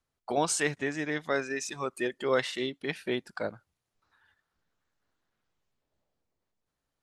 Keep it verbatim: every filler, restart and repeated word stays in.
Com certeza irei fazer esse roteiro que eu achei perfeito, cara.